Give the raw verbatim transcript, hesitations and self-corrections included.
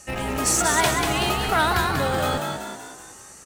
Inside me crumble.